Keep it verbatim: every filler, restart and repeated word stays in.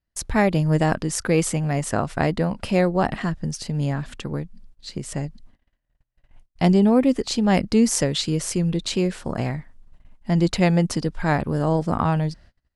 "Parting without disgracing myself. I don't care what happens to me afterward," she said. And in order that she might do so, she assumed a cheerful air, and determined to depart with all the honours